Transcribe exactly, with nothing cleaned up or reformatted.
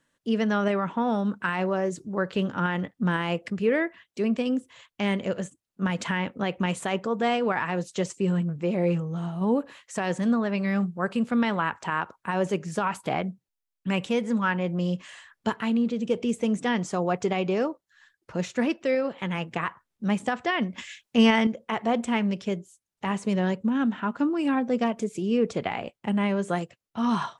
even though they were home, I was working on my computer, doing things. And it was my time, like my cycle day where I was just feeling very low. So I was in the living room working from my laptop. I was exhausted. My kids wanted me, but I needed to get these things done. So what did I do? Pushed right through and I got my stuff done. And at bedtime, the kids asked me, they're like, Mom, how come we hardly got to see you today? And I was like, oh,